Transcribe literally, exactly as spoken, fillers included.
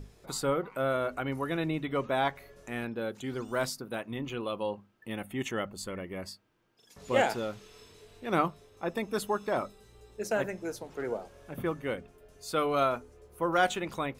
Episode. Uh, I mean, we're gonna need to go back and uh, do the rest of that ninja level in a future episode, I guess. But yeah. uh, you know, I think this worked out. This I, I think this went pretty well. I feel good. So uh, for Ratchet and Clank